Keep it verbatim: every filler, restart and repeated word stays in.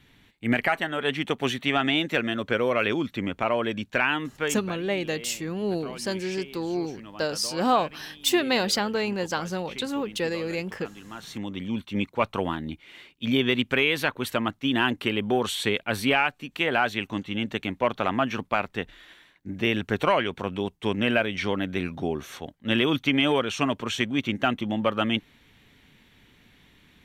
I mercati hanno reagito positivamente, almeno per ora, alle ultime parole di Trump. 这么累的群舞，甚至是毒舞的时候，却没有相对应的掌声，我就是觉得有点可。Il massimo degli ultimi quattro anni. In lieve ripresa questa mattina anche le borse asiatiche. L'Asia è il continente che importa la maggior parte del petrolio prodotto nella regione del Golfo. Nelle ultime ore sono proseguiti intanto i bombardamenti